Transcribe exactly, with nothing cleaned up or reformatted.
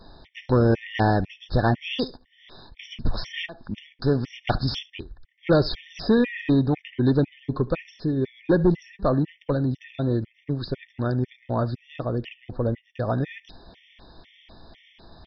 pour la tyrannie. C'est pour ça que vous participez. Voilà, et donc l'événement Ecopark, c'est labellisé par l'Union pour la Méditerranée. Donc, vous savez qu'on a un événement à venir avec l'Union pour la Méditerranée.